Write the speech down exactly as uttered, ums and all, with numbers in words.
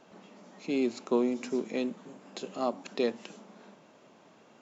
He is going to end up dead.